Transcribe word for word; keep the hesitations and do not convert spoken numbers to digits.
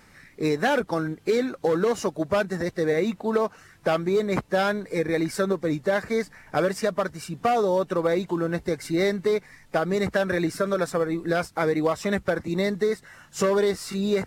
eh, dar con él o los ocupantes de este vehículo. También están eh, realizando peritajes a ver si ha participado otro vehículo en este accidente. También están realizando las, averiguaciones pertinentes sobre si